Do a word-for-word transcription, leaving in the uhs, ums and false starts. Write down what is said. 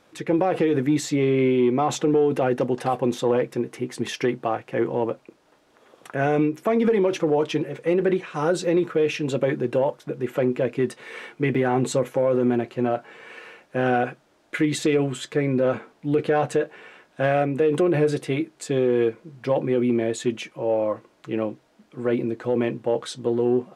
To come back out of the V C A master mode, I double tap on select and it takes me straight back out of it. Um, thank you very much for watching. If anybody has any questions about the dock that they think I could maybe answer for them in a kind of uh, pre-sales kind of look at it, um, then don't hesitate to drop me a wee message or, you know, write in the comment box below.